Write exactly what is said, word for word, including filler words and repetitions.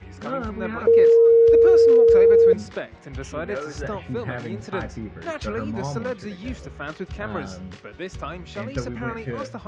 He's coming oh, from their blankets. The person walked over to inspect and decided to start filming the incident. Naturally, the celebs are used to fans with cameras, um, but this time, Charlize apparently asked the